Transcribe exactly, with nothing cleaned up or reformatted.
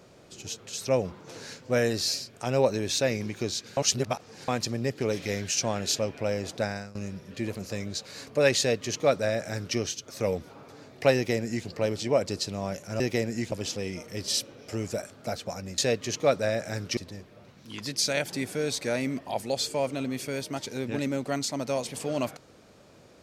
Just, just throw them. Whereas I know what they were saying, because obviously they're trying to manipulate games, trying to slow players down and do different things. But they said just go out there and just throw them. Play the game that you can play, which is what I did tonight. And the game that you can, obviously, it's proved that that's what I need. Said just go out there and just do. You did say after your first game, I've lost five nil in my first match at the yeah. Willie Mill Grand Slam of darts before, and I've